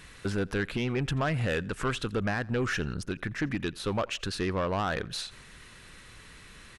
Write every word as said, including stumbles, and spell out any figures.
was that there came into my head the first of the mad notions that contributed so much to save our lives.